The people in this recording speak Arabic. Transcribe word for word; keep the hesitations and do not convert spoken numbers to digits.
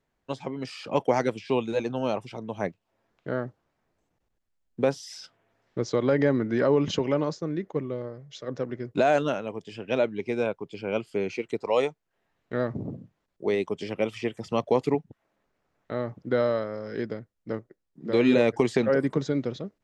اصحابي مش اقوى حاجه في الشغل ده لانهم ما يعرفوش عنه حاجه. اه بس بس والله جامد. دي اول شغلانه اصلا ليك ولا اشتغلت قبل كده؟ لا انا انا كنت شغال قبل كده، كنت شغال في شركه رايه، اه وكنت شغال في شركه اسمها كواترو. اه ده ايه ده ده ده ايه دول ده؟ كول رايه سنتر. دي كول سنتر صح؟